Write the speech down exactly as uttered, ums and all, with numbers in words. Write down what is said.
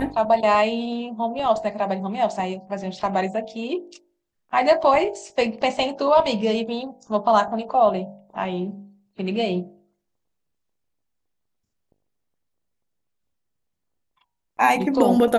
trabalhar em home office, né? Que eu trabalho em home office. Aí eu fazia uns trabalhos aqui. Aí depois pe- pensei em tu, amiga, e vim, vou falar com a Nicole. Aí me liguei. Ai, E que tu? bom botar